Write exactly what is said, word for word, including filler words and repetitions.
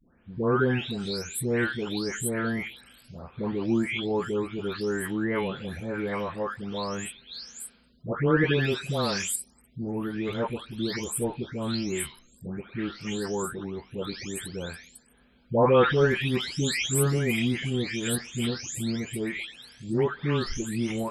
burdens and the snares that we are carrying uh, from the week, Lord, those that are very real and, and heavy on our hearts and minds. I pray that in this time, Lord, that you'll help us to be able to focus on you and the truth from your word that we will study here today. Father, I pray that you would speak through me and use me as your instrument to communicate your truth that you want